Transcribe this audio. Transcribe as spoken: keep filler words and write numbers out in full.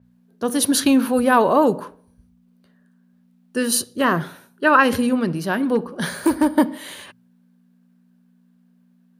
Dat is misschien voor jou ook. Dus ja, jouw eigen Human Design boek.